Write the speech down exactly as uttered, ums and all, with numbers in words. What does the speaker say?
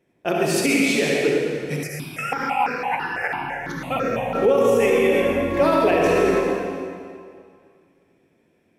A besieged shepherd. We'll see you. God bless you.